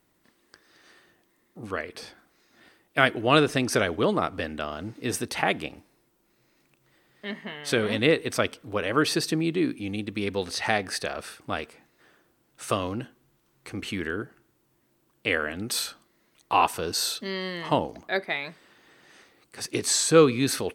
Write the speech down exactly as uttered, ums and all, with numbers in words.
Right. Like, one of the things that I will not bend on is the tagging. Mm-hmm. So in it, it's like whatever system you do, you need to be able to tag stuff like phone, computer, errands, office, mm, home. Okay. Because it's so useful